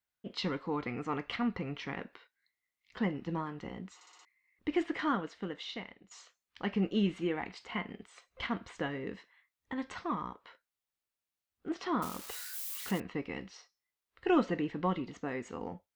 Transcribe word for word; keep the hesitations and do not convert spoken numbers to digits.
nature recordings on a camping trip?" Clint demanded. "Because the car was full of shit. Like an easy erect tent, camp stove, and a tarp." "The tarp," Clint figured, "could also be for body disposal.